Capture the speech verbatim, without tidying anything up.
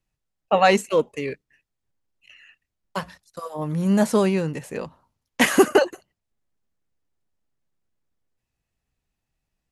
かわいそうっていう。あ、そう、みんなそう言うんですよ。